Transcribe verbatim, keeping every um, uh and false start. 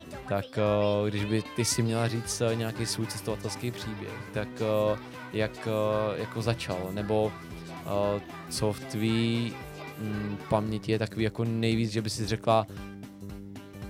tak uh, když by ty si měla říct uh, nějaký svůj cestovatelský příběh, tak uh, jak uh, jako začal, nebo uh, co v tvý mm, paměti je takový jako nejvíc, že by si řekla,